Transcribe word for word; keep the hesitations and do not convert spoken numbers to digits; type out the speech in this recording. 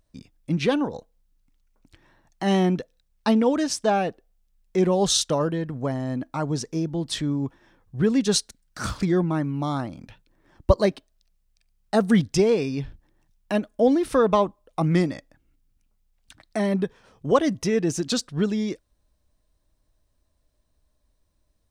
in general. And I noticed that it all started when I was able to really just clear my mind, but like every day and only for about a minute. And what it did is it just really